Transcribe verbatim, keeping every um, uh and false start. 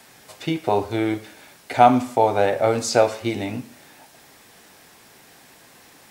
people who come for their own self-healing